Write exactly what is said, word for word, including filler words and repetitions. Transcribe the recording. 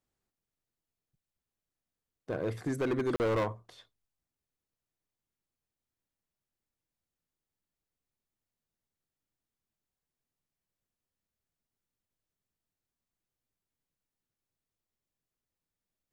ده الفتيس ده اللي بيدي الغيارات.